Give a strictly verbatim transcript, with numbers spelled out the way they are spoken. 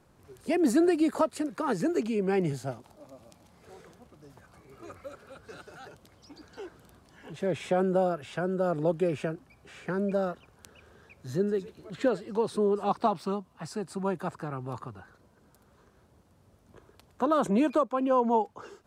ये जिंदगी खुद कह जिंदगी मान हिसाब शानदार शानदार लोकेशन शानदार जिंदगी यह गो सोन आफ्ताब साहब अस सुबह कत कर बाखुदा तलास नीर तो पो